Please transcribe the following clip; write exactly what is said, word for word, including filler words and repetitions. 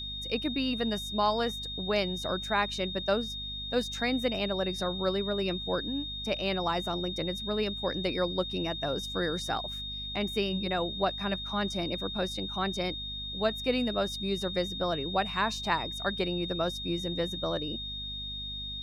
It could be even the smallest wins or traction, but those those trends and analytics are really, really important to analyze on LinkedIn. It's really important that you're looking at those for yourself and seeing, you know, what kind of content, if we're posting content, what's getting the most views or visibility? What hashtags are getting you the most views and visibility?